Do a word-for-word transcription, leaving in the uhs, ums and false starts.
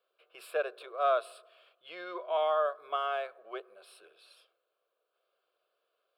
He said it to us, "You are my witnesses."